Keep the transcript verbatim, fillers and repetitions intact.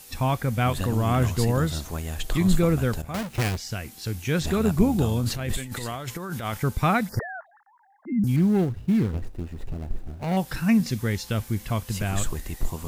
talk about garage doors, you can go to their podcast site. So just go to Google and type in Garage Door Doctor Podcast. You will hear all kinds of great stuff we've talked about